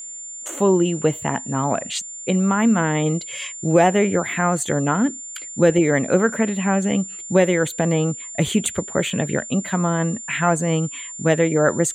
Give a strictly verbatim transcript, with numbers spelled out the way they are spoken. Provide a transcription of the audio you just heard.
fully with that knowledge. In my mind, whether you're housed or not, whether you're in overcredited housing, whether you're spending a huge proportion of your income on housing, whether you're at risk